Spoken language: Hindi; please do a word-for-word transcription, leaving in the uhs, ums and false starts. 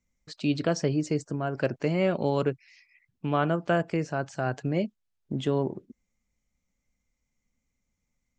उस चीज़ का सही से इस्तेमाल करते हैं और मानवता के साथ साथ में जो